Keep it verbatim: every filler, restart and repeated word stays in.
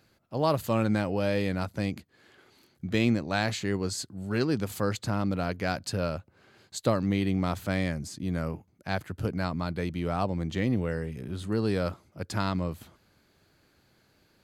a lot of fun in that way. And I think being that last year was really the first time that I got to start meeting my fans, you know, after putting out my debut album in January, it was really a, a time of